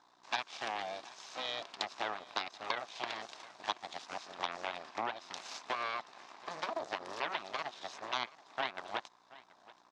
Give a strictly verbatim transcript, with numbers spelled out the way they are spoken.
actually see what's going fast motion, that can just listen to a lot of voice and stuff, and that is annoying, that is just not